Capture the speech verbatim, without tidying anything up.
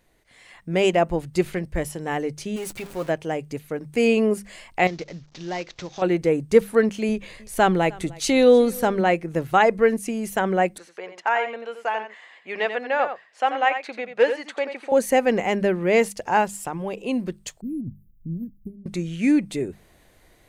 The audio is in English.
made up of different personalities, people that like different things and like to holiday differently. Some like to chill, some like the vibrancy, some like to spend time in the sun. You never know. Some like to be busy twenty-four seven and the rest are somewhere in between. What do you do?